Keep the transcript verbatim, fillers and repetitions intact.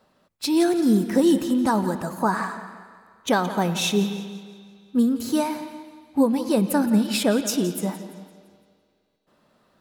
只有你可以听到我的话，召唤师。明天我们演奏哪首曲子？